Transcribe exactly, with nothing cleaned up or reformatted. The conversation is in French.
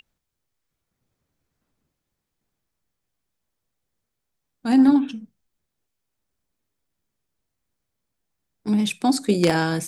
Ouais, non, je, ouais, je pense qu'il y a,